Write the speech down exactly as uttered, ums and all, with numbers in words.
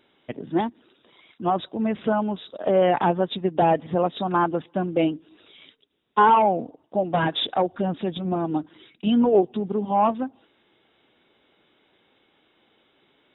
né? Nós começamos é, as atividades relacionadas também ao combate ao câncer de mama e no Outubro Rosa.